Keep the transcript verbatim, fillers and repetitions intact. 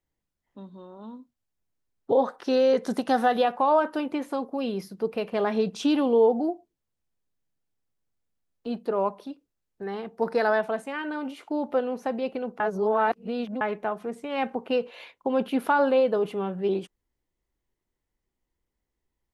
Uhum. Porque tu tem que avaliar qual a tua intenção com isso. Tu quer que ela retire o logo e troque, né? Porque ela vai falar assim: ah, não, desculpa, eu não sabia que não passou a atriz do e tal. Eu falei assim: é, porque, como eu te falei da última vez,